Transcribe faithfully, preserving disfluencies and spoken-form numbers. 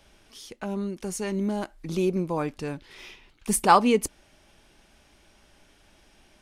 ähm, dass er nicht mehr leben wollte. Das glaube ich jetzt